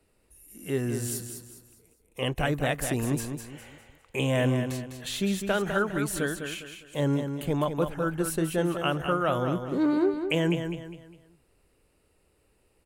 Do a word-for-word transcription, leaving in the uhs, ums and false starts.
is anti-vaccines, and she's done her research and came up with her decision on her own, mm-hmm. and